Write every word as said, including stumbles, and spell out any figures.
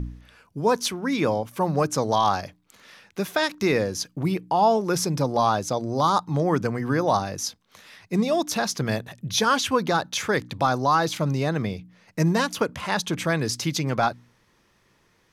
What's real from what's a lie? The fact is, we all listen to lies a lot more than we realize. In the Old Testament, Joshua got tricked by lies from the enemy, and that's what Pastor Trent is teaching about